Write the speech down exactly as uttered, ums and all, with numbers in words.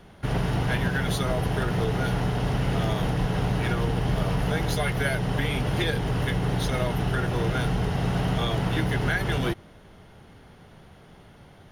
and you're going to set off a critical event. Um, you know, uh, things like that, being hit can set off a critical event. Um, you can manually